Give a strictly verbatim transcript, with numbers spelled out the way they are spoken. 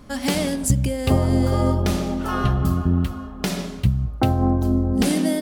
Our hands again.